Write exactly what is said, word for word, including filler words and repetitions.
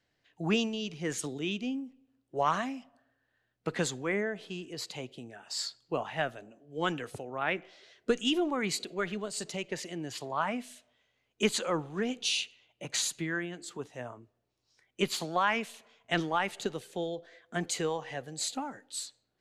We need his leading. Why? Because where he is taking us, well, heaven, wonderful, right? But even where, he's, where he wants to take us in this life, it's a rich experience with him. It's life and life to the full until heaven starts.